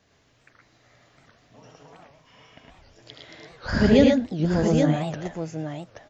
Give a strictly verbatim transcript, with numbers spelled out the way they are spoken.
Хрен его знает.